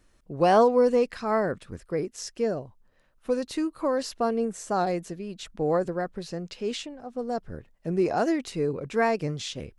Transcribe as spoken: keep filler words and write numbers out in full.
Well were they carved with great skill, for the two corresponding sides of each bore the representation of a leopard, and the other two a dragon shape.